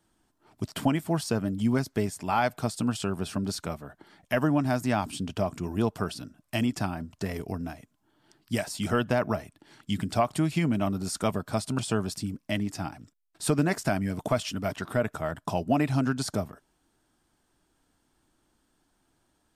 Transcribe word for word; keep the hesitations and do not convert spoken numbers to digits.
With twenty-four seven U S-based live customer service from Discover, everyone has the option to talk to a real person, anytime, day or night. Yes, you heard that right. You can talk to a human on the Discover customer service team anytime. So the next time you have a question about your credit card, call one eight hundred discover.